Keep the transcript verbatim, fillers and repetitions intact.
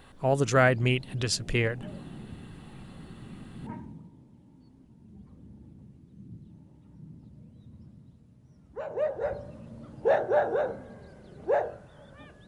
All the dried meat had disappeared.